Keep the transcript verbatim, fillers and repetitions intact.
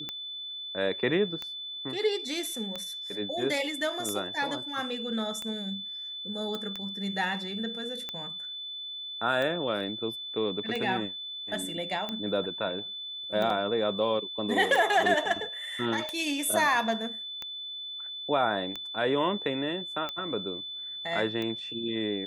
É, queridos? Queridíssimos. Queridíssimos. Um deles deu uma surtada então, com um amigo nosso num, numa outra oportunidade aí, depois eu te conto. Ah, é? Ué, então tô, depois é legal. Você me, assim, legal. Me dá detalhes. É, ah, é legal, adoro quando... Aqui, sábado. Uai, aí ontem, né, sábado, é. a gente